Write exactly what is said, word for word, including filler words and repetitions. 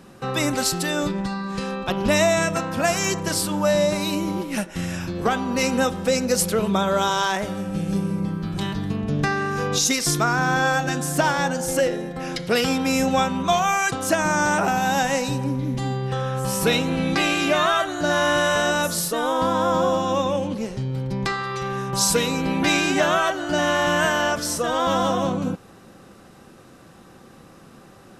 In the stew, I never played this way, running her fingers through my rhyme. She smiled and sighed and said, play me one more time. Sing me your love song, yeah. Sing me your love song.